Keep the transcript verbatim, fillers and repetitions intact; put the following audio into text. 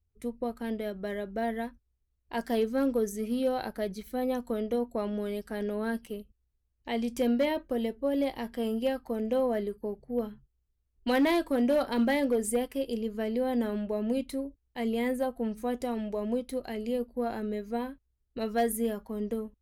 tupwa kando ya barabara, akaivaa ngozi hiyo akajifanya kondoo kwa muonekano wake. Alitembea polepole akaingia kondoo walikokuwa. Mwanae kondoo ambaye ngozi yake ilivaliwa na mbwa mwitu alianza kumfuata mbwa mwitu aliyekuwa amevaa mavazi ya kondoo.